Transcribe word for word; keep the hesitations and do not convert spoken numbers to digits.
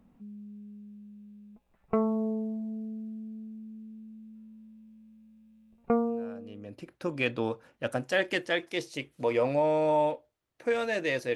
아니면 틱톡에도 약간 짧게 짧게씩 뭐 영어 표현에 대해서